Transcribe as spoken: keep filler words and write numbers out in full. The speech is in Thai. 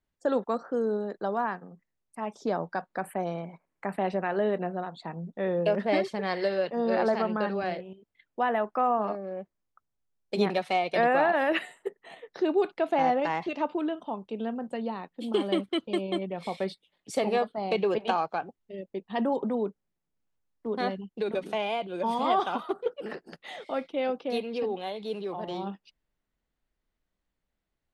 สรุปก็คือระหว่างชาเขียวกับกาแฟกาแฟชนะเลิศนะสำหรับฉันเออ กาแฟชนะเลิ ศเออเอออะไรฉัประมาณนี้นก็ด้วยว่าแล้วก็เออไปเนี่ยกินกาแฟเออ กันดีกว่า คือพูดกาแฟเนี่ยไปไป คือถ้าพูดเรื่องของกินแล้วมันจะอยากขึ้นมาเลยโอเคเดี๋ยวขอไปชฉันก็งกาแฟไปดูไปนิดดต่อก่อนเออไปถ้าดูดูดดูดอะฮะไรนะดูดดูดกาแฟดูดอ๋อ กาแฟต่อ โอเคโอเคกินอฉัยู่นไงกินอยู่อ๋อพอดี